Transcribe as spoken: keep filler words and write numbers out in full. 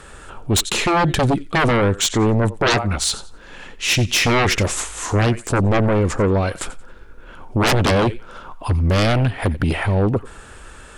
was carried to the other extreme of blackness. She cherished a frightful memory of her life. One day, a man had beheld